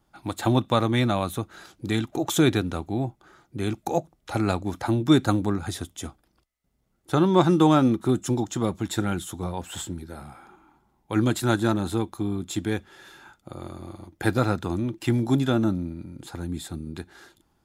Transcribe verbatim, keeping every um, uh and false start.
뭐 잠옷 바람에 나와서 내일 꼭 써야 된다고 내일 꼭 달라고 당부에 당부를 하셨죠. 저는 뭐 한동안 그 중국집 앞을 지날 수가 없었습니다. 얼마 지나지 않아서 그 집에 어, 배달하던 김군이라는 사람이 있었는데